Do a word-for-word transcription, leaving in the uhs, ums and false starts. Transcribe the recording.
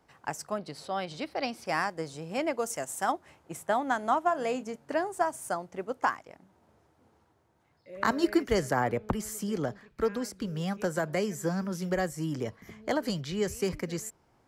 As condições diferenciadas de renegociação estão na nova lei de transação tributária. A microempresária Priscila produz pimentas há dez anos em Brasília. Ela vendia cerca de